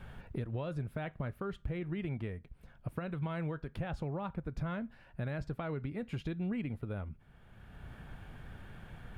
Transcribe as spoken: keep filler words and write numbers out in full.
It was, in fact, my first paid reading gig. A friend of mine worked at Castle Rock at the time and asked if I would be interested in reading for them.